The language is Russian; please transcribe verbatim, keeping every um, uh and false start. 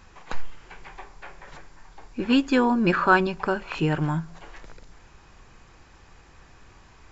видео механика ферма